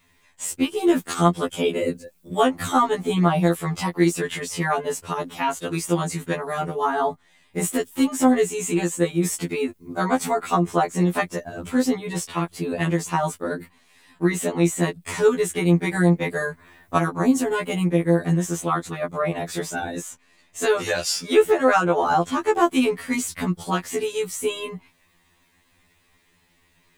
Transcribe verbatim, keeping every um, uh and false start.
Speaking of complicated, one common theme I hear from tech researchers here on this podcast, at least the ones who've been around a while, is that things aren't as easy as they used to be. They're much more complex. And in fact, a person you just talked to, Anders Heilsberg, recently said code is getting bigger and bigger, but our brains are not getting bigger, and this is largely a brain exercise. So yes. You've been around a while. Talk about the increased complexity you've seen.